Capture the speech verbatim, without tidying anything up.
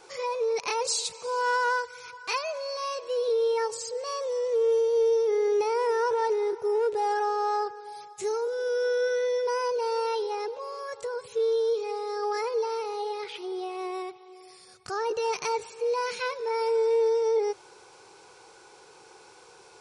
الأشقى الذي يصلى النار الكبرى ثم لا يموت فيها ولا يحيا قد أفلح من